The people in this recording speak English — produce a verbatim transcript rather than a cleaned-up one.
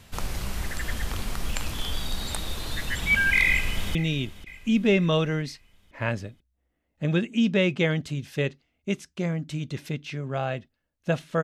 You need. eBay Motors has it. And with eBay Guaranteed Fit, it's guaranteed to fit your ride the first